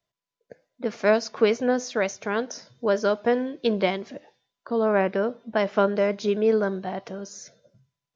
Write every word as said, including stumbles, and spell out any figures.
The first Quiznos restaurant was opened in Denver, Colorado by founder Jimmy Lambatos.